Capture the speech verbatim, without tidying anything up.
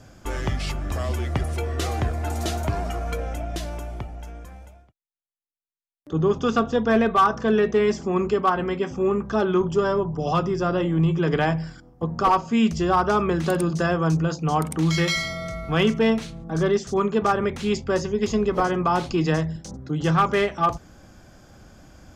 You should probably get familiar. तो दोस्तों सबसे पहले बात कर लेते हैं इस फोन के बारे में कि फोन का लुक जो है वो बहुत ही ज़्यादा यूनिक लग रहा है और काफ़ी ज़्यादा मिलता जुलता है वन प्लस नॉट टू से। वहीं पे अगर इस फ़ोन के बारे में की स्पेसिफिकेशन के बारे में बात की जाए तो यहाँ पे आप